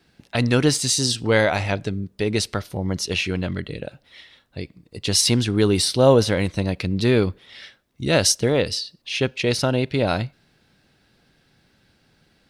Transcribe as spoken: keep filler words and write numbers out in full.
I noticed this is where I have the biggest performance issue in Ember Data. Like, it just seems really slow. Is there anything I can do? Yes, there is. Ship JSON A P I.